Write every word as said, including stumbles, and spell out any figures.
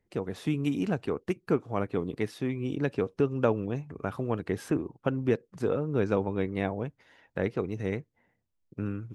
kiểu cái suy nghĩ là kiểu tích cực, hoặc là kiểu những cái suy nghĩ là kiểu tương đồng ấy, là không còn cái sự phân biệt giữa người giàu và người nghèo ấy. Đấy kiểu như thế. Ừ.